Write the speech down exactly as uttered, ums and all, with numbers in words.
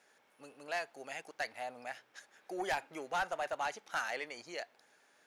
มึงมึงแรกกูไม่ให้กูแต่งแทนมึงไหมกูอยากอยู่บ้านสบายๆชิบหายเลยเนี่ยไอ้เหี้ย